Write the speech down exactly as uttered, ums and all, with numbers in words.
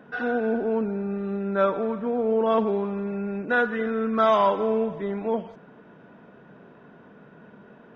آتوهن أجورهن بالمعروف محسنين